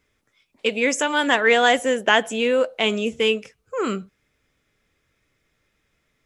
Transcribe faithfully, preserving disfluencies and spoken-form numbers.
If you're someone that realizes that's you and you think, hmm,